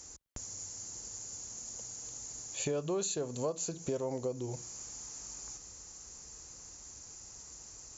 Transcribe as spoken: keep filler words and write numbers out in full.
феодосия в двадцать первом году